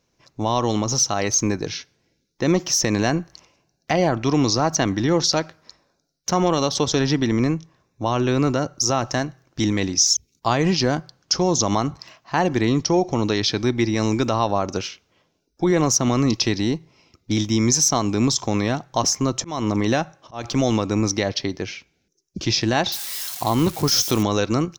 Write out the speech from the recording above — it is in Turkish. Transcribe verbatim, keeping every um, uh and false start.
var olması sayesindedir. Demek istenilen, eğer durumu zaten biliyorsak, tam orada sosyoloji biliminin varlığını da zaten bilmeliyiz. Ayrıca çoğu zaman her bireyin çoğu konuda yaşadığı bir yanılgı daha vardır. Bu yanılsamanın içeriği, bildiğimizi sandığımız konuya aslında tüm anlamıyla hakim olmadığımız gerçeğidir. Kişiler anlık koşuşturmalarının